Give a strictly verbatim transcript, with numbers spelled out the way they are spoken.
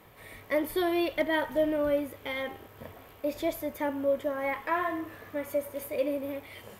And sorry about the noise, um, it's just a tumble dryer and my sister's sitting in here.